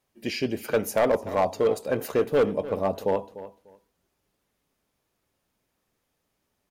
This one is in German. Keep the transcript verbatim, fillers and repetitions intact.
Der elliptische Differentialoperator ist ein Fredholm-Operator.